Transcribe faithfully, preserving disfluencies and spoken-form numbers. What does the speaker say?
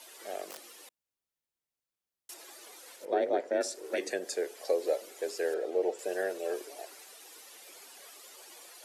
um, like like this, they tend to close up because they're a little thinner and they're